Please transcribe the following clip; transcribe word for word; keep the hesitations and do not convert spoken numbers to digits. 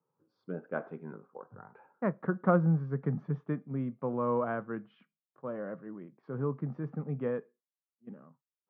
Smith got taken in the fourth round. Yeah, Kirk Cousins is a consistently below average player every week. So he'll consistently get, you know,